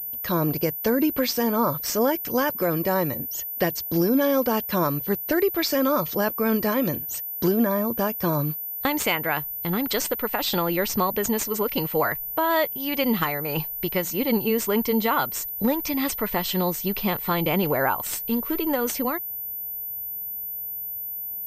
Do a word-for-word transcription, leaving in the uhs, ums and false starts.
dot com to get thirty percent off select lab-grown diamonds. That's Blue Nile dot com for thirty percent off lab-grown diamonds. Blue Nile dot com. I'm Sandra, and I'm just the professional your small business was looking for. But you didn't hire me because you didn't use LinkedIn Jobs. LinkedIn has professionals you can't find anywhere else, including those who aren't